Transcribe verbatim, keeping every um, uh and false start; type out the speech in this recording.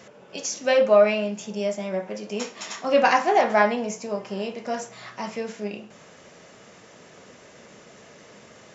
it's very boring and tedious and repetitive okay but I feel like running is still okay because I feel free